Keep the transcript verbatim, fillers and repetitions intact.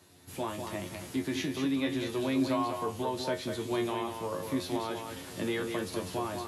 flying tank. You can shoot the leading edges of the wings off or blow sections of wing off or a fuselage, and the airplane still flies.